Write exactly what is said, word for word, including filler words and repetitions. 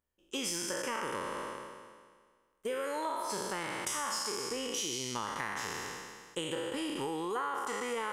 isn't the capital. There are lots of fantastic beaches in my country, and the people love to be out